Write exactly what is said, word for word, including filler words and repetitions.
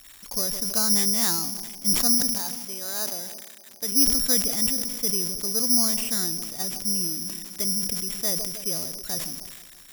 of course, have gone there now, in some capacity or other, but he preferred to enter the city with a little more assurance as to means than he could be said to feel at present.